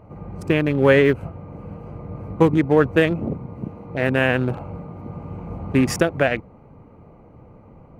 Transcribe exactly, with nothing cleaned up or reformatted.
standing wave boogie board thing, and then the step bag.